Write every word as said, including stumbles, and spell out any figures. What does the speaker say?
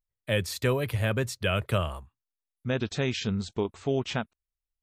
at stoic habits dot com. Meditations Book four Chapter